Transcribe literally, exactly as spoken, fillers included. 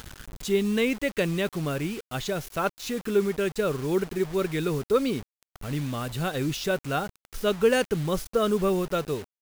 चेन्नई ते कन्याकुमारी अशा सातशे किलोमीटरच्या रोड ट्रिपवर गेलो होतो मी आणि माझ्या आयुष्यातला सगळ्यात मस्त अनुभव होता तो.